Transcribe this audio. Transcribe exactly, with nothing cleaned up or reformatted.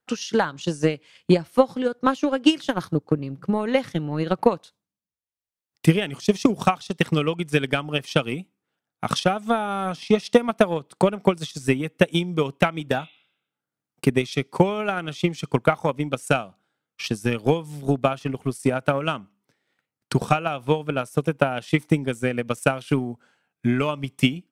תושלם, שזה יהפוך להיות משהו רגיל שאנחנו קונים, כמו לחם או ירקות. תראי, אני חושב שהוכח שטכנולוגית זה לגמרי אפשרי. עכשיו יש שתי מטרות. קודם כל זה שזה יהיה טעים באותה מידה, כדי שכל האנשים שכל כך אוהבים בשר, שזה רוב רובה של אוכלוסיית העולם, תוכל לעבור ולעשות את השיפטינג הזה לבשר שהוא לא אמיתי,